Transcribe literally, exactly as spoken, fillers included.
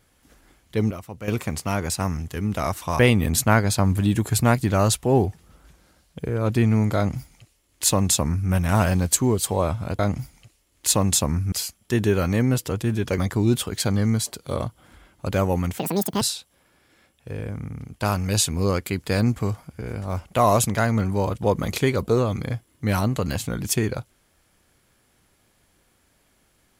dem, der er fra Balkan, snakker sammen. Dem, der er fra Spanien, snakker sammen, fordi du kan snakke dit eget sprog. Øh, og det er nu engang sådan, som man er af natur, tror jeg. At gang, sådan som det er det, der er nemmest, og det er det, der man kan udtrykke sig nemmest. Og, og der, hvor man føler sig mest tilpas. Øh, der er en masse måder at gribe det an på. Øh, og der er også en gang imellem, hvor, hvor man klikker bedre med, med andre nationaliteter.